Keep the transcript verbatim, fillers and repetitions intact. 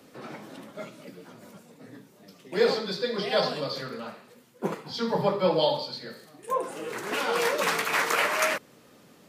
We have some distinguished guests with us here tonight. Superfoot Bill Wallace is here.